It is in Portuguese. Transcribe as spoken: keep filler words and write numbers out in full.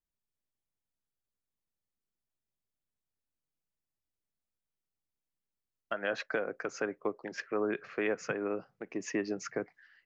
Mano, eu acho que a, que a série que eu conheci foi, foi essa aí da, da Casey Agents, cara.